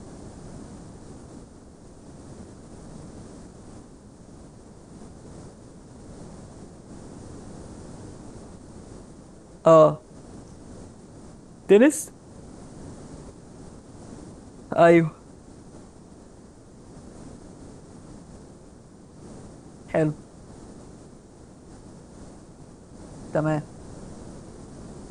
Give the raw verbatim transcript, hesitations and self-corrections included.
اه. تنس. ايوه. حلو. تمام.